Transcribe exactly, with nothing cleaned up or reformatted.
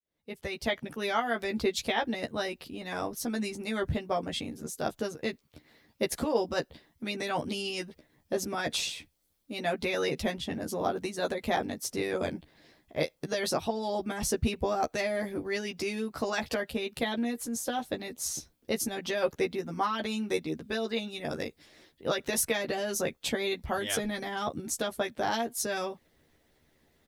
if they technically are a vintage cabinet, like, you know, some of these newer pinball machines and stuff, does it, it's cool, but I mean, they don't need as much, you know, daily attention as a lot of these other cabinets do. And it, there's a whole mess of people out there who really do collect arcade cabinets and stuff. And it's, it's no joke. They do the modding, they do the building, you know, they, like this guy does, like traded parts yeah. in and out and stuff like that. So